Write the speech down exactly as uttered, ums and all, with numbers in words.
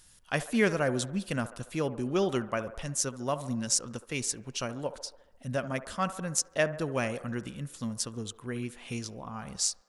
I fear that I was weak enough to feel bewildered by the pensive loveliness of the face at which I looked, and that my confidence ebbed away under the influence of those grave hazel eyes.